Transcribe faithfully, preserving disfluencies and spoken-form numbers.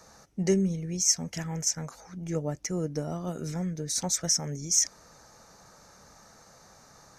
deux mille huit cent quarante-cinq route du Roi Théodore, vingt-deux, cent soixante-dix,